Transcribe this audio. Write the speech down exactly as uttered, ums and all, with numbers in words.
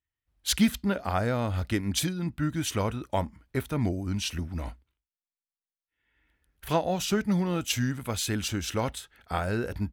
Skiftende ejere har gennem tiden bygget slottet om efter modens luner. Fra år sytten tyve var Selsø Slot ejet af den